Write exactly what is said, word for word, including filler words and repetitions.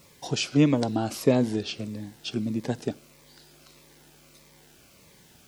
חושבים על המעשה הזה של, של מדיטציה.